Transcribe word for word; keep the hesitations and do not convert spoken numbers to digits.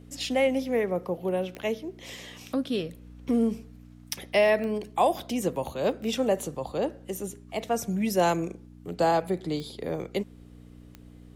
schnell nicht mehr über Corona sprechen. Okay. Ähm, auch diese Woche, wie schon letzte Woche, ist es etwas mühsam, da wirklich äh, in